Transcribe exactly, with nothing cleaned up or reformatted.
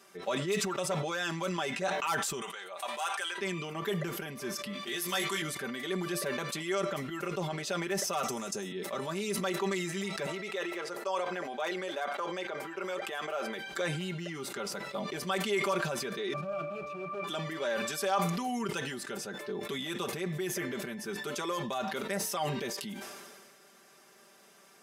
और ये छोटा सा बोया एम वन माइक है आठ सौ रुपए का। अब बात कर लेते हैं इन दोनों के डिफरेंसेस की। इस माइक को यूज करने के लिए मुझे सेटअप चाहिए और कंप्यूटर तो हमेशा मेरे साथ होना चाहिए, और वहीं इस माइक को मैं इजीली कहीं भी कैरी कर सकता हूँ और अपने मोबाइल में, लैपटॉप में, कंप्यूटर में और कैमराज में कहीं भी यूज कर सकता हूँ। इस माइक की एक और खासियत है, छह फुट लंबी वायर जिसे आप दूर तक यूज कर सकते हो। तो ये तो थे बेसिक डिफरेंसेस। तो चलो अब बात करते हैं साउंड टेस्ट की।